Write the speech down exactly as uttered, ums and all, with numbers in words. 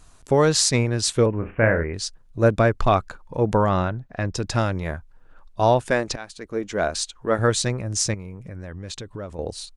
Forest scene is filled with fairies, led by Puck, Oberon, and Titania, all fantastically dressed, rehearsing and singing in their mystic revels.